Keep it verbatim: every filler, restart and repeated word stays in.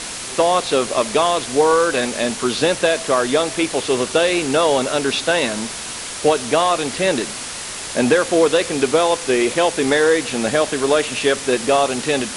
thoughts of, of God's Word and, and present that to our young people so that they know and understand what God intended. And therefore they can develop the healthy marriage and the healthy relationship that God intended